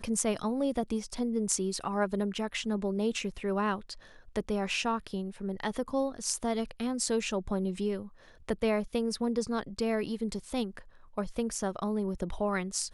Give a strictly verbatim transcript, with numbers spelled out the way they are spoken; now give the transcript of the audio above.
can say only that these tendencies are of an objectionable nature throughout, that they are shocking from an ethical, aesthetic, and social point of view, that they are things one does not dare even to think, or thinks of only with abhorrence,